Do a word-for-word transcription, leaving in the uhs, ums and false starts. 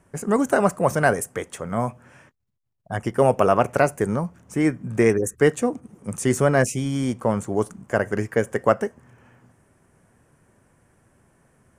Es- me gusta más como suena a despecho, ¿no? Aquí como para lavar trastes, ¿no? Sí, de despecho, sí suena así con su voz característica de este cuate.